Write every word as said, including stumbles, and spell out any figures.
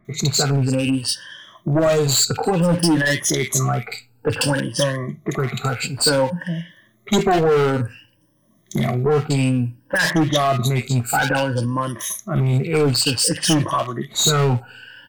sixties, seventies, and eighties was equivalent to the United States in like the twenties during the Great Depression. So okay. people were, you know, working factory jobs, making five dollars a month. I mean, it was just extreme poverty. So